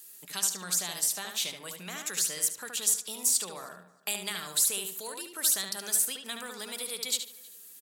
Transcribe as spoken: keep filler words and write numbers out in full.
Customer satisfaction with mattresses purchased in-store. And now save forty percent on the Sleep Number limited edition.